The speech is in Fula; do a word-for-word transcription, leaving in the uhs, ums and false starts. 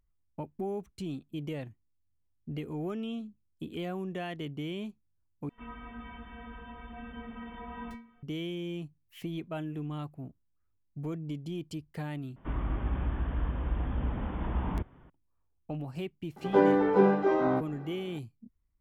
o ɓofti e nder nde o woni e ƴewndade nde o de fii ɓandu maako boddi di tikkani omo heppi fiide kono de